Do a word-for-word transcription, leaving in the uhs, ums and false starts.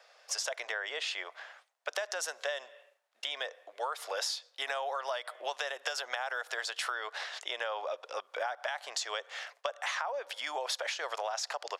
it's a secondary issue. But that doesn't then deem it worthless, you know, or like, well, then it doesn't matter if there's a true, you know, a, a back, backing to it. But how have you, especially over the last couple of